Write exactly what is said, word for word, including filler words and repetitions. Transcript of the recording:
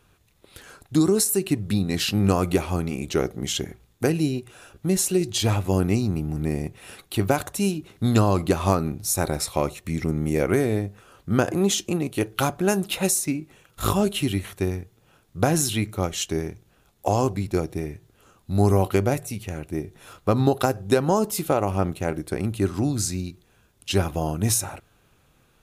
درسته که بینش ناگهانی ایجاد میشه، ولی مثل جوانه‌ای میمونه که وقتی ناگهان سر از خاک بیرون میاره، معنیش اینه که قبلا کسی خاکی ریخته، بذری کاشته، آبی داده، مراقبتی کرده و مقدماتی فراهم کرده تا اینکه روزی جوانه سر.